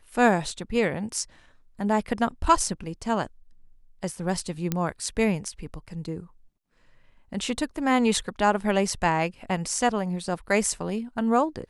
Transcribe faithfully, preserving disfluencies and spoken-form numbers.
first appearance, and I could not possibly tell it, as the rest of you more experienced people can do. And she took the manuscript out of her lace bag, and, settling herself gracefully, unrolled it.